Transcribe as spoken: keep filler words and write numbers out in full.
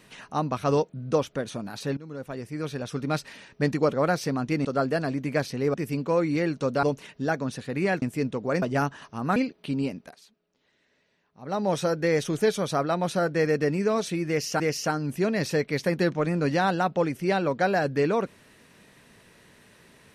han bajado dos personas. El número de fallecidos en las últimas veinticuatro horas se mantiene. El total de analíticas se eleva a veinticinco y el total la consejería en ciento cuarenta ya a mil quinientos. Hablamos de sucesos, hablamos de detenidos y de, de sanciones que está interponiendo ya la policía local de Lorca.